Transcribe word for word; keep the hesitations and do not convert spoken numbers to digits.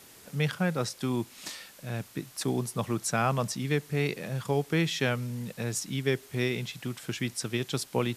Michael, dass du äh, zu uns nach Luzern ans I W P äh, gekommen bist. Ähm, das I W P, Institut für Schweizer Wirtschaftspolitik,